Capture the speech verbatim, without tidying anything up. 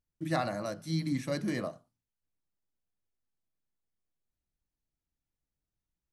不下来了，记忆力衰退了。